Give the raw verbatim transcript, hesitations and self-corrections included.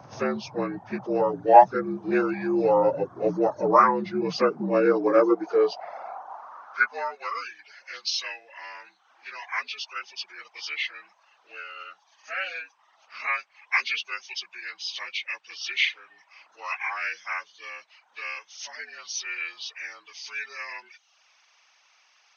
fence when people are walking near you or, or, or around you a certain way or whatever, because people are worried. And so, um, you know, I'm just grateful to be in a position where, hey, I'm just grateful to be in such a position where I have the, the finances and the freedom